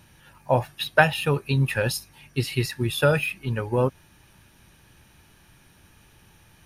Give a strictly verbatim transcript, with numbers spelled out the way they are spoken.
Of special interest is his research in the world